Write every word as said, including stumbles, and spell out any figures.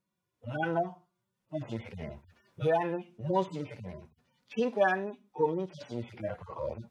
Un anno? Non significa niente. Due anni? Non significa niente. Cinque anni comincia a significare qualcosa.